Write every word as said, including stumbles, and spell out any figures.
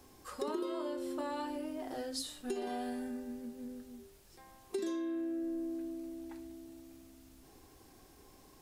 qualify as friends.